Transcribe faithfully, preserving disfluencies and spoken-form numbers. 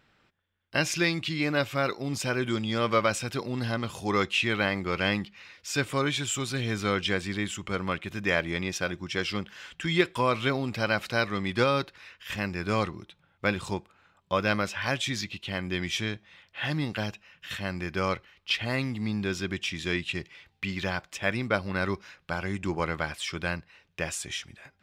اصل این که یه نفر اون سر دنیا و وسط اون همه خوراکی رنگارنگ سفارش سس هزار جزیره سوپرمارکت دریانی سر کوچه‌شون توی یه قاره اون طرفتر رو میداد خنده‌دار بود. ولی خب آدم از هر چیزی که کنده میشه همینقدر خنده‌دار چنگ میندازه به چیزایی که بی ربط ترین بهونه رو برای دوباره وصل شدن دستش میدن.